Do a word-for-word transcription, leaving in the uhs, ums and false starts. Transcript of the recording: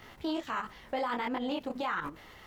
พี่คะเวลานั้นมันรีบทุกอย่าง